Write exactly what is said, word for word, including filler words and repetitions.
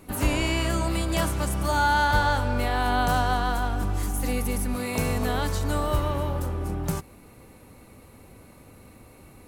Меня спас пламя среди тьмы ночной.